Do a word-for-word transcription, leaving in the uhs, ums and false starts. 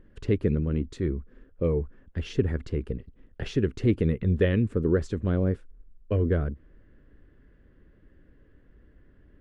taken the money too. Oh, I should have taken it. I should have taken it, and then, for the rest of my life, oh God,